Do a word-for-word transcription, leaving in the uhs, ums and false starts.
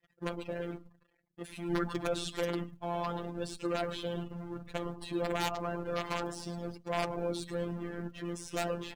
Okay. If you were to go straight on in this direction, you would come to a Laplander on seeing his Bravo stranger to a sledge.